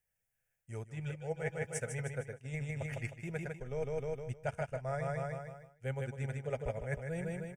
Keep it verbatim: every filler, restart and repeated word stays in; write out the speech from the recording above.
יורדים לעומק, מצלמים את הדגים, מקליטים את הקולות מתחת למים, ומודדים את כל הפרמטרים,